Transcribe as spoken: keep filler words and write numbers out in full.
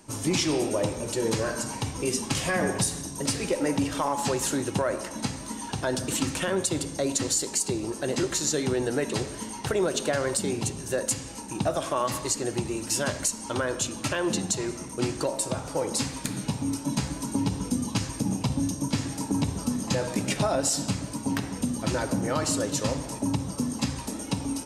visual way of doing that is count until you get maybe halfway through the break. And if you've counted eight or sixteen and it looks as though you're in the middle, pretty much guaranteed that the other half is going to be the exact amount you counted to when you got to that point. Now, because I've now got my isolator on,